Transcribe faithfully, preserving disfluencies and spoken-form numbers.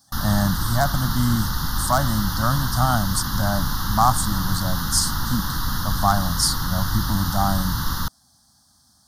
and he happened to be fighting during the times that Mafia was at its peak of violence. You know, people were dying